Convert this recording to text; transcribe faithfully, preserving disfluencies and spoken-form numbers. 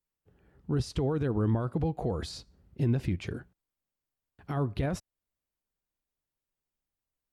restore their remarkable course in the future. Our guest